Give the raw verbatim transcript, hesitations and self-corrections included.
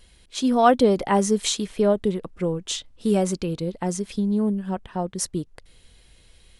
She halted as if she feared to approach. He hesitated as if he knew not how to speak.